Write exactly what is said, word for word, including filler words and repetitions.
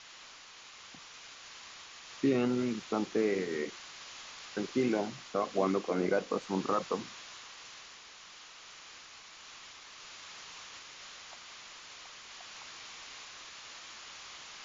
Bien, bastante tranquila. Estaba jugando con mi gato hace un rato.